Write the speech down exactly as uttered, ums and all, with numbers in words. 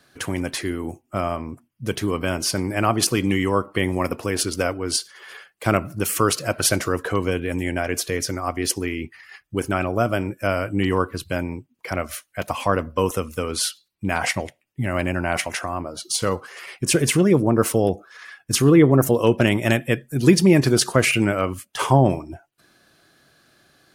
between the two, um, the two events. And, and obviously New York being one of the places that was kind of the first epicenter of COVID in the United States. And obviously with nine eleven, uh, New York has been kind of at the heart of both of those national, you know, and international traumas. So it's, it's really a wonderful, it's really a wonderful opening. And it, it, it leads me into this question of tone.